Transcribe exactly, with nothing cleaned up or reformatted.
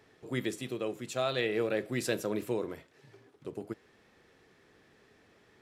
Qui vestito da ufficiale e ora è qui senza uniforme. Dopo qui...